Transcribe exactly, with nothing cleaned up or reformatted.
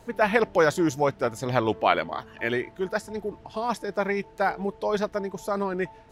mitään helppoja syysvoittoja tässä lähden lupailemaan. Eli kyllä tässä niin kuin haasteita riittää, mutta toisaalta niin kuin sanoin, niin